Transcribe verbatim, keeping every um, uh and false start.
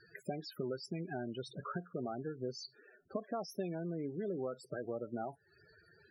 Thanks for listening, and just a quick reminder, this podcast thing only really works by word of mouth.